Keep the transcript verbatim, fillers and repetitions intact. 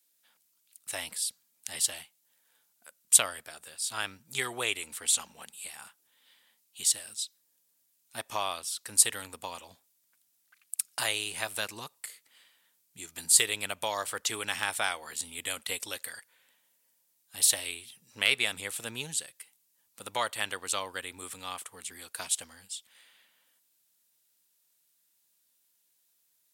"Thanks," I say. "Sorry about this. I'm... You're waiting for someone, yeah," he says. I pause, considering the bottle. "I have that look? You've been sitting in a bar for two and a half hours and you don't take liquor." I say, "Maybe I'm here for the music," but the bartender was already moving off towards real customers.